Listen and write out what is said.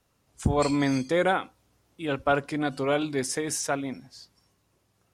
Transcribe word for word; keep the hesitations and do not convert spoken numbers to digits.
Formentera y al Parque Natural de Ses Salines.